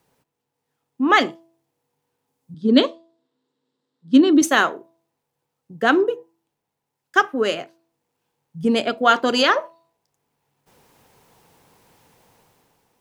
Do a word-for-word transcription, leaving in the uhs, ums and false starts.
Mali, Gine, Gine Bisawu, Gambi, Kapwer, Gine Equatorial.